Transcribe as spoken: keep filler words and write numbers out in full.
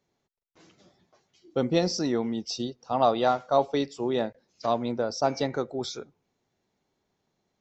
本片是由米奇、唐老鸭、高飞主演着名的三剑客故事。